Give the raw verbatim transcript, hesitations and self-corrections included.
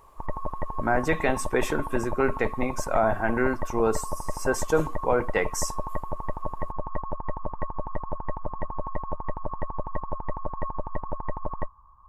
Magic and special physical techniques are handled through a system called Tex.